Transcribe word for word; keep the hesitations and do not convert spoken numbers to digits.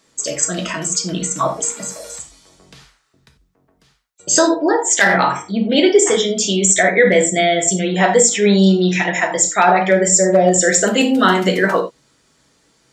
when it comes to new small businesses. So let's start off. You've made a decision to start your business. You know, you have this dream, you kind of have this product or the service or something in mind that you're hoping.